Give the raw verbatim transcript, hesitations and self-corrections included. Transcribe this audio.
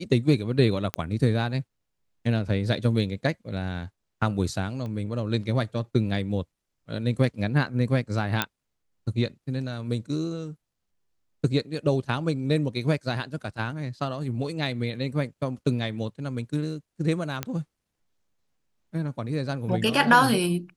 ít tính về cái vấn đề gọi là quản lý thời gian ấy. Nên là thầy dạy cho mình cái cách gọi là hàng buổi sáng là mình bắt đầu lên kế hoạch cho từng ngày một, lên kế hoạch ngắn hạn, lên kế hoạch dài hạn thực hiện. Thế nên là mình cứ thực hiện đầu tháng mình lên một cái kế hoạch dài hạn cho cả tháng này, sau đó thì mỗi ngày mình lên kế hoạch cho từng ngày một, thế là mình cứ cứ thế mà làm thôi. Nên là quản lý thời gian của một mình cái cách đó thì